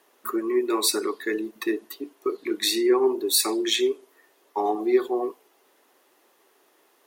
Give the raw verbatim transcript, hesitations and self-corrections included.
Connu dans sa localité type, le xian de Shangji, a environ